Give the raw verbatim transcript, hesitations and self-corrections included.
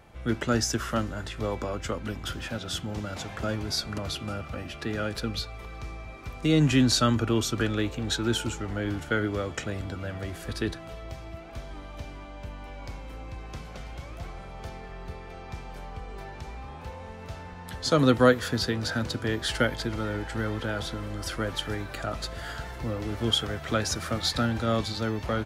Replace the front anti-roll bar drop links, which has a small amount of play, with some nice Murphy H D items. The engine sump had also been leaking, so this was removed, very well cleaned and then refitted. Some of the brake fittings had to be extracted where they were drilled out and the threads recut. Well, we've also replaced the front stone guards as they were broken.